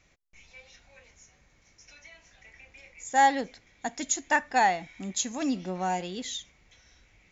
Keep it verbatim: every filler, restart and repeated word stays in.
салют а ты че такая ничего не говоришь